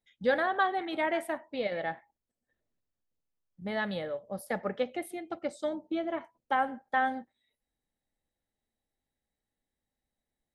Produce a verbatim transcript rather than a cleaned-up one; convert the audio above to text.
Yo nada más de mirar esas piedras me da miedo. O sea, porque es que siento que son piedras tan, tan